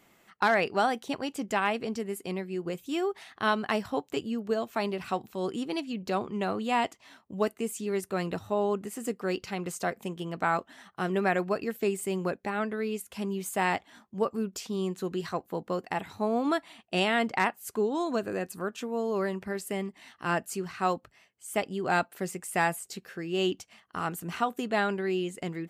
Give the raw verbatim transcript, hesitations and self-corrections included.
All right. Well, I can't wait to dive into this interview with you. Um, I hope that you will find it helpful. Even if you don't know yet what this year is going to hold, this is a great time to start thinking about, um, no matter what you're facing, what boundaries can you set, what routines will be helpful both at home and at school, whether that's virtual or in person, uh, to help set you up for success, to create um, some healthy boundaries and routines